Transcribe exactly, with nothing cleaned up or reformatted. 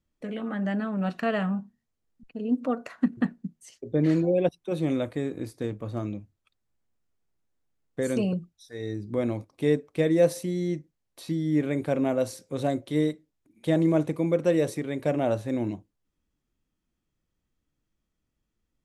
Te lo mandan a uno al carajo. ¿Qué le importa? Sí. Dependiendo de la situación en la que esté pasando. Pero Sí. entonces, bueno, ¿qué, qué harías si, si reencarnaras? O sea, ¿en qué, qué animal te convertirías si reencarnaras en uno?